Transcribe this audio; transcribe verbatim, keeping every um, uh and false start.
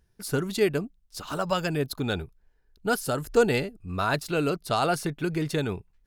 Serve చేయడం చాలా బాగా నేర్చుకున్నాను. నా సర్వ్తోనే మ్యాచ్లలో చాలా సెట్లు గెలిచాను.